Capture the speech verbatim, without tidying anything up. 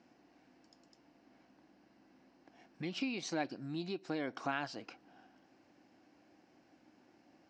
Make sure you select Media Player Classic.